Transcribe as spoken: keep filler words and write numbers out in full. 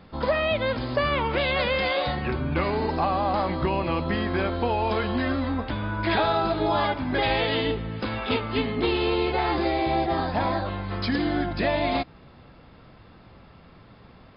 Greatest fan. You know I'm gonna be there for you. Come what may, if you need a little help today.